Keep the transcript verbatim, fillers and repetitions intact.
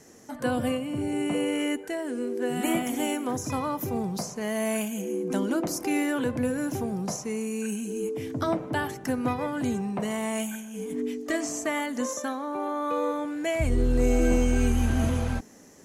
Doré de verre, l'agrément s'enfonçait dans l'obscur, le bleu foncé, embarquement lunaire de sel de sang mêlé.